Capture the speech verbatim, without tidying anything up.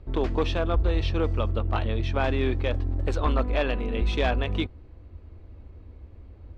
Tó kosárlabda és röplabda pálya is várja őket, ez annak ellenére is jár nekik,